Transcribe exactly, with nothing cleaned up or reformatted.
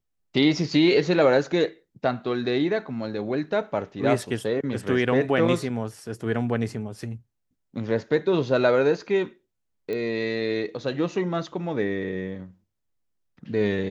Sí, sí, sí, ese la verdad es que tanto el de ida como el de vuelta, Uy, es que partidazos, est- ¿eh? Mis estuvieron respetos, buenísimos, estuvieron buenísimos, sí. mis respetos, o sea, la verdad es que, eh, o sea, yo soy más como de,